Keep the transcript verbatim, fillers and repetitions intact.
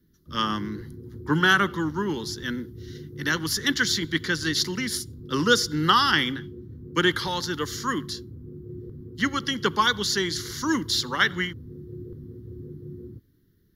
um, grammatical rules. And, and that was interesting because it lists, it lists nine, but it calls it a fruit. You would think the Bible says fruits, right? We